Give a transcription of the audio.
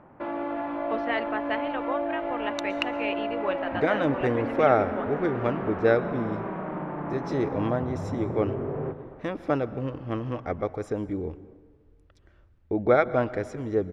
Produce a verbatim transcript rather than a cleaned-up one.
O sea, el pasaje lo compran por la fecha que ida y vuelta. Ghana mpanyinfo a wohwe hon bojabu yi jeje omanye si hon hemfa na bo hon ho abakosam bi wo ogwa bankasem ye